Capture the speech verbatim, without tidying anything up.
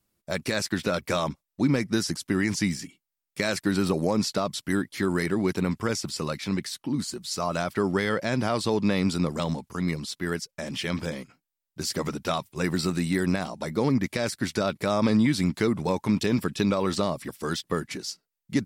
At Caskers dot com, we make this experience easy. Caskers is a one-stop spirit curator with an impressive selection of exclusive, sought-after, rare, and household names in the realm of premium spirits and champagne. Discover the top flavors of the year now by going to Caskers dot com and using code welcome ten for ten dollars off your first purchase. Get